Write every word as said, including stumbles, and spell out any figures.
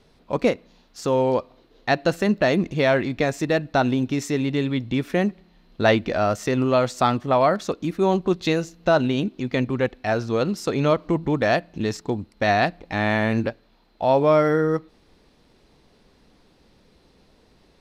Okay, so at the same time here you can see that the link is a little bit different, like uh, cellular sunflower. So if you want to change the link, you can do that as well. So in order to do that, let's go back and over